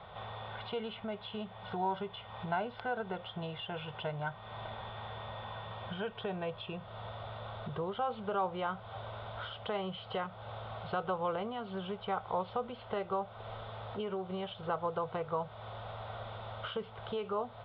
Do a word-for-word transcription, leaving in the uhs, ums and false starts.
chcieliśmy Ci złożyć najserdeczniejsze życzenia. Życzymy Ci dużo zdrowia, szczęścia, zadowolenia z życia osobistego i również zawodowego. Wszystkiego,